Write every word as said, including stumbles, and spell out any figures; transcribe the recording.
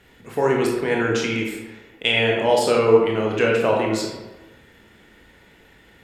before he was the commander-in-chief, and also, you know, the judge felt he was